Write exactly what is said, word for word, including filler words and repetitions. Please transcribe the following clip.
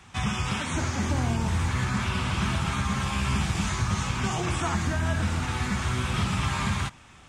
No second.